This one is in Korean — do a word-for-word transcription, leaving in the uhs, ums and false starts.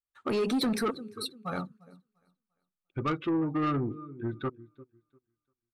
어, 얘기 좀 들어보고 싶어요. 개발 쪽은 일단